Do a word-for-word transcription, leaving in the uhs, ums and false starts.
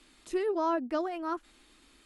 Two are going off.